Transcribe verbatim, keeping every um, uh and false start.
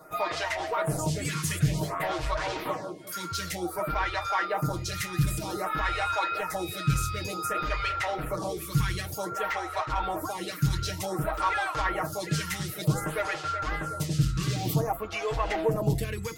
for Jehovah, no be taking over, over, for Jehovah, fire, fire, for Jehovah, fire, fire, for Jehovah, the Spirit taking me over, over, fire for Jehovah, I'm on fire for Jehovah, I'm on fire for Jehovah, the Spirit. Fire for Jehovah, I'm gonna carry weapons.